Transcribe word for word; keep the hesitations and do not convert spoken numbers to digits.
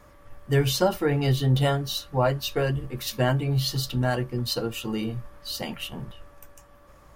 Their suffering is intense, widespread, expanding, systematic and socially sanctioned.